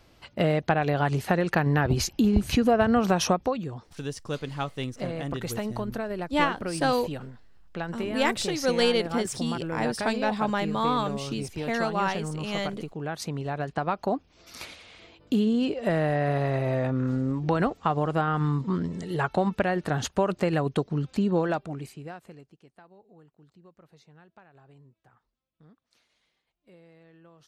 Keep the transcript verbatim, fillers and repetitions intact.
Eh, para legalizar el cannabis, y Ciudadanos da su apoyo eh, porque está en contra de la actual yeah, prohibición. So, um, we actually related because he, I was talking about how my mom, she's paralyzed and particular similar al tabaco. Y, eh, bueno, abordan la compra, el transporte, el autocultivo, la publicidad, el etiquetado o el cultivo profesional para la venta. ¿Mm? Eh, los